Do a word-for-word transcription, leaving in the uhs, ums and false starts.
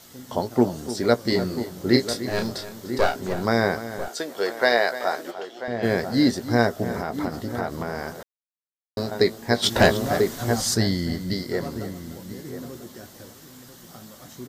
ของกลุ่มศิลปิน Light Ant จากเมียนมาซึ่งเผยแพร่ผ่านเมื่อยี่สิบห้ากุมภาพันธ์ที่ผ่านมาติดแฮชแท็กติดแฮชซี ดี เอ็ม